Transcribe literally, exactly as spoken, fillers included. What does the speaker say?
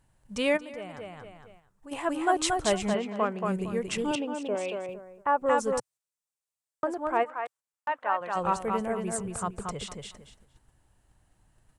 Dear Madame, we have, we have much, much pleasure in informing you that your charming story, Averil's Attack, won the prize of five dollars offered in our recent competition.